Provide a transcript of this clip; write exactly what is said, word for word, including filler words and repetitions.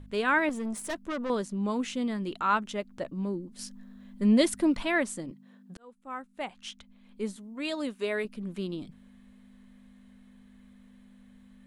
They are as inseparable as motion and the object that moves. And this comparison, though far-fetched, is really very convenient.